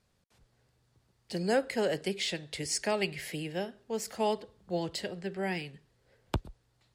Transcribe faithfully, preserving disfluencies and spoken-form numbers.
The local addiction to sculling fever was called water on the brain.